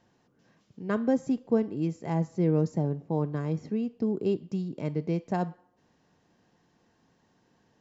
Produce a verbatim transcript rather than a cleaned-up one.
number sequence is S zero seven four nine three two eight D and the date